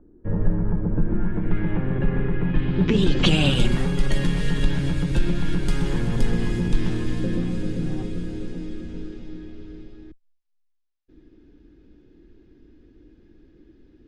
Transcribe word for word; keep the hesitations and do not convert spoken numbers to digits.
Be game.